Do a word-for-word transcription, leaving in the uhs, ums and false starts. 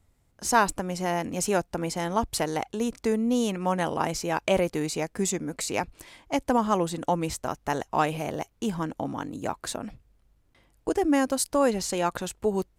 Säästämiseen ja sijoittamiseen lapselle liittyy niin monenlaisia erityisiä kysymyksiä, että mä halusin omistaa tälle aiheelle ihan oman jakson. Kuten me jo tuossa toisessa jaksossa puhuttiin,